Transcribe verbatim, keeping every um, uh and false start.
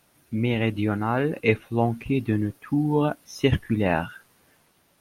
méridionale est flanquée d'une tour circulaire.